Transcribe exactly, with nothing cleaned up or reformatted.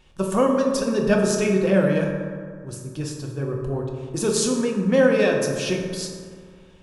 The ferment in the devastated area, was the gist of their report, is assuming myriads of shapes.